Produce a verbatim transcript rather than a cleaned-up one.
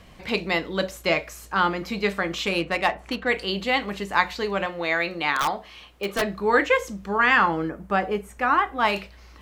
pigment lipsticks um, in two different shades. I got Secret Agent, which is actually what I'm wearing now. It's a gorgeous brown, but it's got like